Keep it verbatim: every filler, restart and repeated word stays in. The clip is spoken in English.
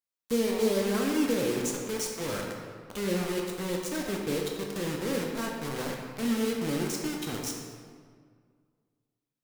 There were nine days of this work, during which Red Suffragette became very popular and made many speeches.